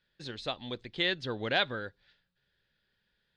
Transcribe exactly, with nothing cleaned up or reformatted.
or something with the kids or whatever.